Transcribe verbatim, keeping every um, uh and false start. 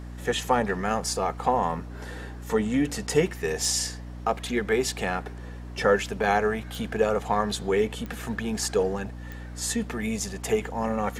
fish finder mounts dot com for you to take this up to your base camp, charge the battery, keep it out of harm's way, keep it from being stolen. Super easy to take on and off your